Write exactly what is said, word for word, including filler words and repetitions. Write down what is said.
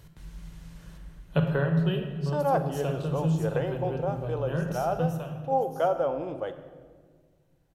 Será que eles vão se reencontrar pela estrada ou cada um vai